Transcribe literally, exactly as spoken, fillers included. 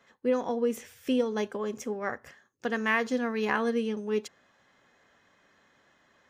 We don't always feel like going to work. But imagine a reality in which